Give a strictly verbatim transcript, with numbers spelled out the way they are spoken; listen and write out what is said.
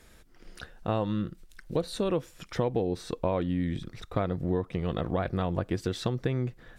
Um, what sort of troubles are you kind of working on right now? Like, is there something